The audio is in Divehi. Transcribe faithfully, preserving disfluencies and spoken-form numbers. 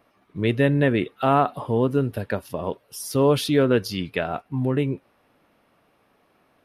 މިދެންނެވި އާ ހޯދުންތަކަށް ފަހު ސޯޝިއޮލޮޖީގައި މުޅިން